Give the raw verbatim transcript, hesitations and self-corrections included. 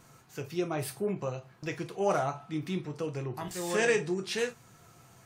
să fie mai scumpă decât ora din timpul tău de lucru. Se reduce